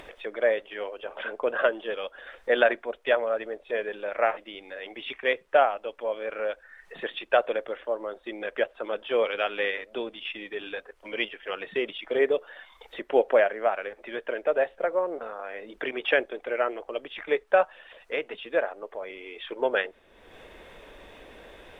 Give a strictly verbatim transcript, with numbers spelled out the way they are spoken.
Ezio Greggio, Gianfranco D'Angelo, e la riportiamo alla dimensione del ride-in in bicicletta dopo aver esercitato le performance in Piazza Maggiore dalle dodici del, del pomeriggio fino alle sedici credo. Si può poi arrivare alle ventidue e trenta ad Estragon, eh, i primi cento entreranno con la bicicletta e decideranno poi sul momento